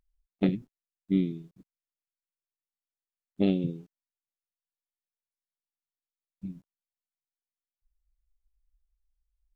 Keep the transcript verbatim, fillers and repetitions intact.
음. 음. 음. 음.